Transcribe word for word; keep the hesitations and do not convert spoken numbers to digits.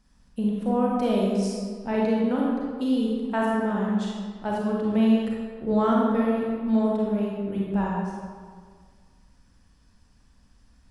In four days I did not eat as much as would make one very moderate repast.